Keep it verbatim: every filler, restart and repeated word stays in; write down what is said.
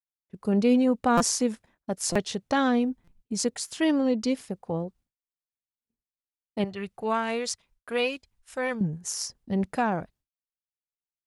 To continue passive at such a time is extremely difficult and requires great firmness and courage.